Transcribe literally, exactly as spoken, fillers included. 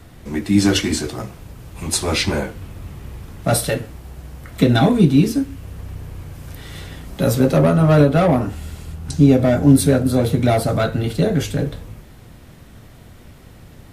Mit dieser Schließe dran. Und zwar schnell. Was denn? Genau wie diese? Das wird aber eine Weile dauern. Hier bei uns werden solche Glasarbeiten nicht hergestellt.